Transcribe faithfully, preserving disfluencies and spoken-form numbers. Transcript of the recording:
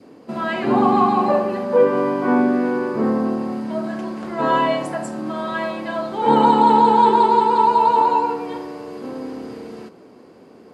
My own, a little prize that's mine alone.